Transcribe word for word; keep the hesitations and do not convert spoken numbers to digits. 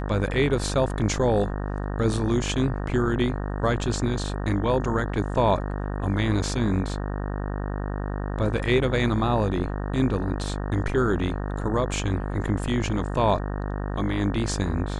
By the aid of self-control, resolution, purity, righteousness, and well-directed thought, a man ascends. By the aid of animality, indolence, impurity, corruption, and confusion of thought, a man descends.